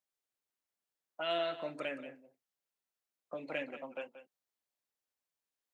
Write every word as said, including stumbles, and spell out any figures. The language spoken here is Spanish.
Ah, comprendo, comprendo, comprendo.